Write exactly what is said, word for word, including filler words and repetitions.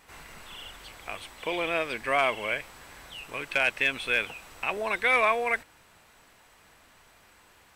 I was pulling out of the driveway. Low Tide Tim said, I want to go, I want to go.